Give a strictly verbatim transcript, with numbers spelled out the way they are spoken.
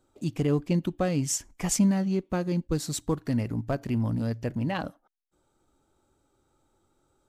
Y creo que en tu país casi nadie paga impuestos por tener un patrimonio determinado.